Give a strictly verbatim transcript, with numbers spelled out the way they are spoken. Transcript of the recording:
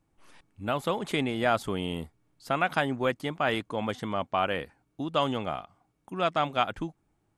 နောက်ဆုံးအခြေအနေအရဆိုရင်ဆန္ဒခံယူပွဲကျင်းပရေးကော်မရှင်မှာပါတဲ့ဦးတောင်းညွန့်ကကုလသမဂ္ဂအထူး